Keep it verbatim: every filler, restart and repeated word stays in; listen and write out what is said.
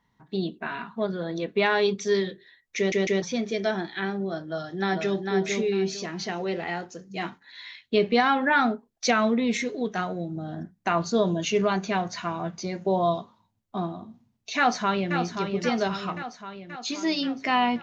避吧，或者也不要一直觉得觉得现阶段很安稳了，那就那就去想想未来要怎样，也不要让焦虑去误导我们，导致我们去乱跳槽，结果呃跳槽也没也不见得好。其实应该